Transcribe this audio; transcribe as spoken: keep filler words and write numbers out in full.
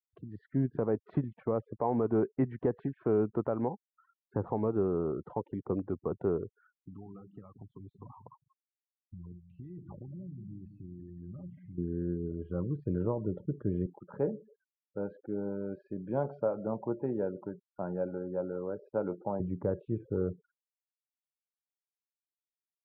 qui discutent, ça va être chill, tu vois. C'est pas en mode euh, éducatif euh, totalement. Ça va être en mode euh, tranquille, comme deux potes, euh, dont l'un qui raconte son histoire. Ok, trop bien. J'avoue, c'est le genre de truc que j'écouterais parce que c'est bien que ça. D'un côté, il y a le, enfin, il y a le, il y a le, ouais, c'est ça, le point éducatif. Euh,